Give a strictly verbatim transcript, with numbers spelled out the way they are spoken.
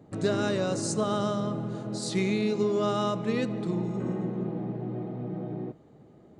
Дай осла силу обрету.